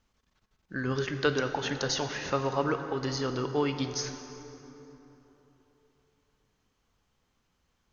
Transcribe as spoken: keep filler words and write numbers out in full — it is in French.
Le résultat de la consultation fut favorable au désir de O'Higgins.